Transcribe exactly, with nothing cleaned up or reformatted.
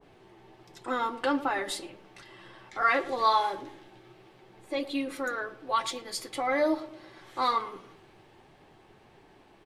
um, gunfire scene. Alright, well, uh, thank you for watching this tutorial. Um,